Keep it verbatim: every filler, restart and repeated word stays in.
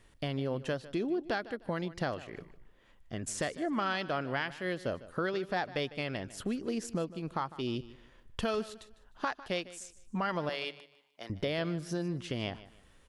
and you'll just do what Doctor Corny tells you, and set your mind on rashers of curly fat bacon and sweetly smoking coffee, toast, hot cakes, marmalade, and damson jam.